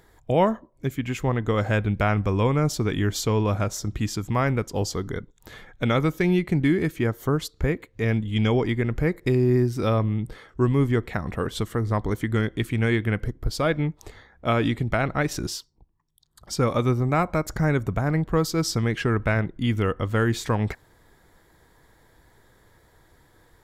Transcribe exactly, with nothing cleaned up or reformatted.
Or if you just want to go ahead and ban Bellona so that your solo has some peace of mind, that's also good. Another thing you can do if you have first pick and you know what you're going to pick is um, remove your counter. So for example, if you're going, if you know you're going to pick Poseidon, uh, you can ban Isis. So other than that, that's kind of the banning process. So make sure to ban either a very strong